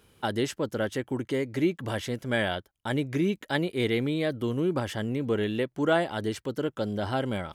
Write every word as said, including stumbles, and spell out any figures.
आदेशपत्राचे कुडके ग्रीक भाशेंत मेळ्ळ्यात, आनी ग्रीक आनी एरेमी ह्या दोनूय भाशांनी बरयल्लें पुराय आदेशपत्र कंदहार मेळ्ळां.